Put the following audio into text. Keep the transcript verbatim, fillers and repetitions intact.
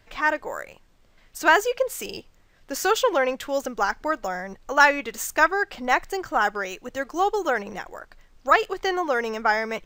category. So as you can see, the social learning tools in Blackboard Learn allow you to discover, connect, and collaborate with your global learning network right within the learning environment